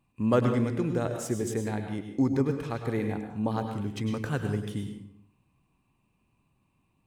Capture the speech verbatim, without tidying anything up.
ꯃꯗꯨꯒꯤ ꯃꯇꯨꯡꯗ ꯁꯤꯕ ꯁꯦꯅꯥꯒꯤ ꯎꯗ꯭ꯙꯕ ꯊꯥꯀꯔꯦꯅ ꯃꯍꯥꯛꯀꯤ ꯂꯨꯆꯤꯡ ꯃꯈꯥꯗ ꯂꯩꯈꯤ꯫